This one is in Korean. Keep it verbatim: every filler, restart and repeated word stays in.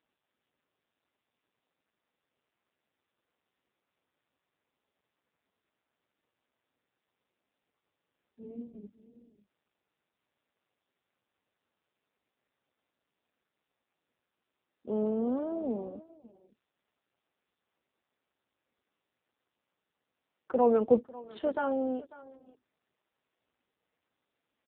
음, 음. 그러면 고추장이,